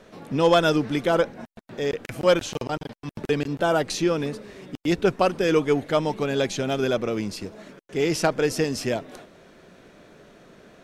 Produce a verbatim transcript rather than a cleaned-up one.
no van a duplicar eh, esfuerzos, van a complementar acciones, y esto es parte de lo que buscamos con el accionar de la provincia, que esa presencia